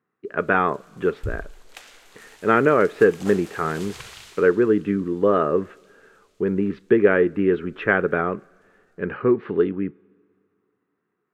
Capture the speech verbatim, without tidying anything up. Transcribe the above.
about just that. And I know I've said many times, but I really do love when these big ideas we chat about, and hopefully we